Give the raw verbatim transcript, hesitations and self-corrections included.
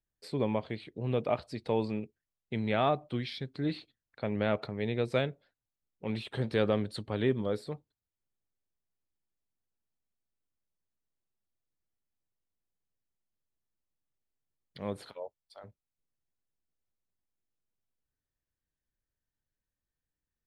so, dann mache ich hundertachtzigtausend im Jahr durchschnittlich. Kann mehr, kann weniger sein. Und ich könnte ja damit super leben, weißt du? Aber das kann auch sein.